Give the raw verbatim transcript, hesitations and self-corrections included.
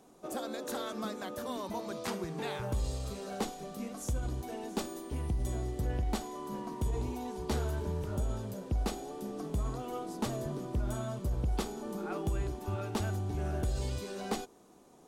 Time that time might not come, I'ma do it now. Get up and get something.